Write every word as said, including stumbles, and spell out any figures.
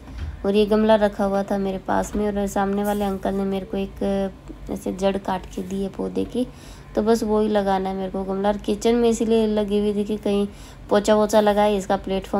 और ये गमला रखा हुआ था मेरे पास में, और सामने वाले अंकल ने मेरे को एक ऐसे जड़ काट के दी है पौधे की, तो बस वो ही लगाना है मेरे को गमला। और किचन में इसीलिए लगी हुई थी कि कहीं पोछा वोछा लगाए, इसका प्लेटफॉर्म